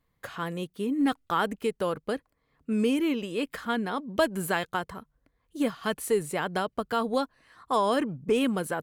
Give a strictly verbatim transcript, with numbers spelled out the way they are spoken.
کھانے کے نقاد کے طور پر میرے لیے کھانا بد ذائقہ تھا۔ یہ حد سے زیادہ پکا ہوا اور بے مزہ تھا۔